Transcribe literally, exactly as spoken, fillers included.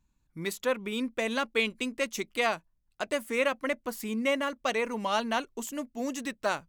Mister ਬੀਨ ਪਹਿਲਾਂ painting 'ਤੇ ਛਿੱਕਿਆ ਅਤੇ ਫਿਰ ਆਪਣੇ ਪਸੀਨੇ ਨਾਲ ਭਰੇ ਰੁਮਾਲ ਨਾਲ ਉਸ ਨੂੰ ਪੂੰਝ ਦਿੱਤਾ।